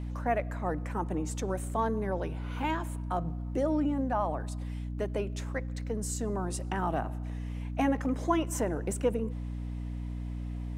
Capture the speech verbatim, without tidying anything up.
credit card companies to refund nearly half a billion dollars that they tricked consumers out of. And the Complaint Center is giving